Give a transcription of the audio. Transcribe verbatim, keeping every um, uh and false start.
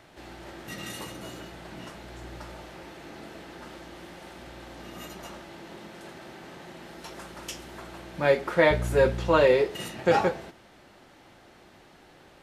Might crack the plate.